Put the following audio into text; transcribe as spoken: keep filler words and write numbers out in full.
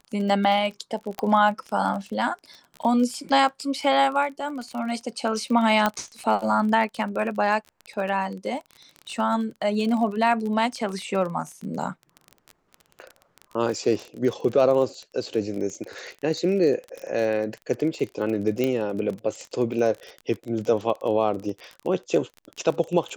dinlemek, kitap okumak falan filan. Onun dışında yaptığım şeyler vardı ama sonra işte çalışma hayatı falan derken böyle bayağı köreldi. Şu an e, yeni hobiler bulmaya çalışıyorum aslında. Ha şey bir hobi arama sü- sürecindesin. Ya şimdi e, dikkatimi çektin hani dedin ya böyle basit hobiler hepimizde va- var diye. Ama işte kitap okumak çok